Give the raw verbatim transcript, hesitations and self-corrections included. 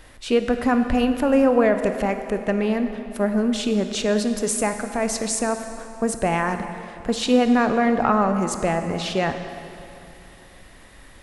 She had become painfully aware of the fact that the man for whom she had chosen to sacrifice herself was bad, but she had not learned all his badness yet.